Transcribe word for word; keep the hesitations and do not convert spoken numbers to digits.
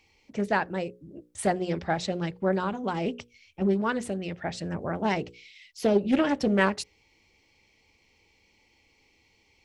because that might send the impression like we're not alike, and we want to send the impression that we're alike. So you don't have to match